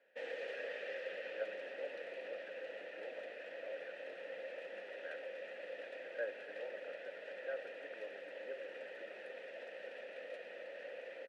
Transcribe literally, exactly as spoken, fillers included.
Така чиновника це не життя, закидували від'ємні частини.